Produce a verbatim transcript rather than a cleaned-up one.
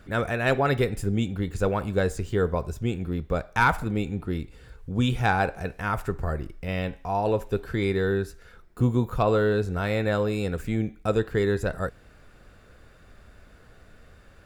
Now, and I want to get into the meet and greet because I want you guys to hear about this meet and greet. But after the meet and greet, we had an after party, and all of the creators, Google Colors, Nyan Ellie, and a few other creators that are